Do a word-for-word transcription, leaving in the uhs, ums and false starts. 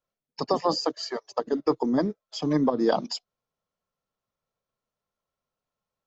Totes les seccions d'aquest document són invariants.